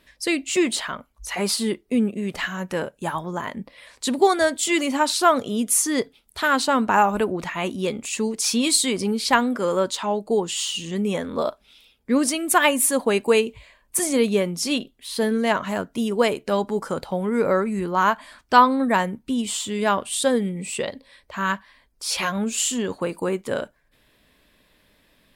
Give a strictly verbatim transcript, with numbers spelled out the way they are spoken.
所以剧场才是孕育他的摇篮。只不过呢，距离他上一次踏上百老汇的舞台演出，其实已经相隔了超过十年了。如今再一次回归，自己的演技、声量还有地位都不可同日而语啦，当然必须要慎选他强势回归的